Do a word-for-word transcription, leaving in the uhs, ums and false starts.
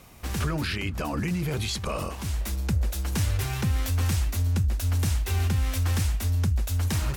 Plongez dans l'univers du sport.